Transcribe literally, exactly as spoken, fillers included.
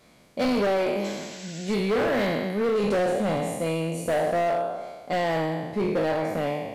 Anyway, your urine really does kind of stain stuff up and poop and everything.